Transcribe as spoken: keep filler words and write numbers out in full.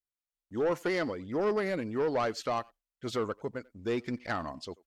Your family, your land, and your livestock deserve equipment they can count on. So